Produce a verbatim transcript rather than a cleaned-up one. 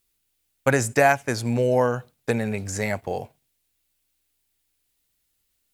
but his death is more than an example.